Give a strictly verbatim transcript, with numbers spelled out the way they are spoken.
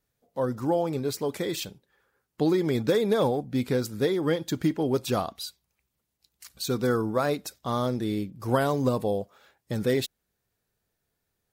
are growing in this location. Believe me, they know because they rent to people with jobs. So they're right on the ground level, and they